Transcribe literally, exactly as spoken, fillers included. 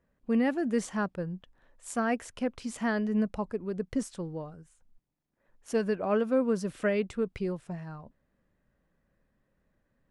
Whenever this happened, Sikes kept his hand in the pocket where the pistol was, so that Oliver was afraid to appeal for help.